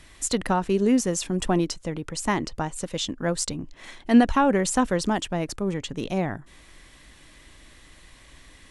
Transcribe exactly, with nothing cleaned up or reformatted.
Roasted coffee loses from twenty to thirty percent by sufficient roasting, and the powder suffers much by exposure to the air.